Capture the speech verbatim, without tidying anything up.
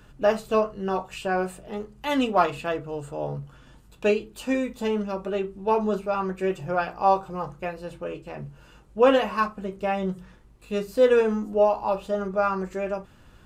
Leicester knocked Sheriff in any way, shape or form to beat two teams. I believe one was Real Madrid, who they are coming up against this weekend. Will it happen again? Considering what I've seen of Real Madrid,